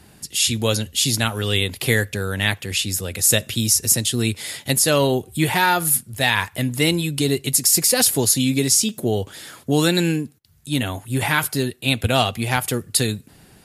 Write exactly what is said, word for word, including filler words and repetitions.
she wasn't, she's not really a character or an actor. She's like a set piece essentially. And so you have that, and then you get it. It's successful. So you get a sequel. Well, then, you know, you have to amp it up. You have to, to